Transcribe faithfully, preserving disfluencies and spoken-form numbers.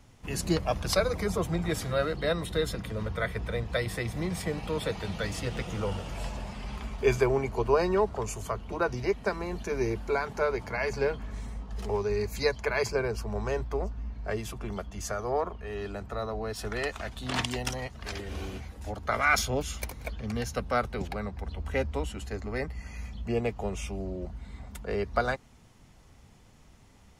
Es que a pesar de que es dos mil diecinueve, vean ustedes el kilometraje, treinta y seis mil ciento setenta y siete kilómetros. Es de único dueño, con su factura directamente de planta de Chrysler o de Fiat Chrysler en su momento. Ahí su climatizador, eh, la entrada U S B. Aquí viene el portavasos en esta parte, o bueno, portaobjetos, si ustedes lo ven. Viene con su eh, palanca.